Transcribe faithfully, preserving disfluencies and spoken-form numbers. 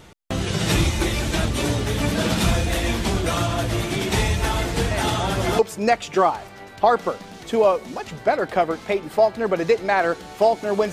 Next drive, Harper to a much better covered Peyton Faulkner, but it didn't matter. Faulkner wins.